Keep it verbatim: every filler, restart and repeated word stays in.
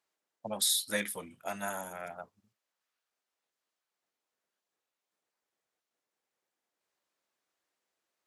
خلاص زي الفل انا.